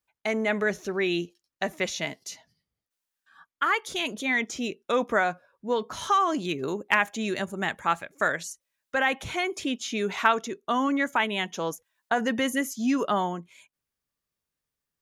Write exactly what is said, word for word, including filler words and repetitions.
And number three, efficient. I can't guarantee Oprah will call you after you implement Profit First, but I can teach you how to own your financials of the business you own